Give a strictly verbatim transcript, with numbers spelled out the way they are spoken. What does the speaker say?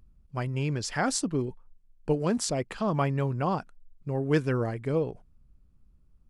My name is Hassebu, but whence I come I know not, nor whither I go.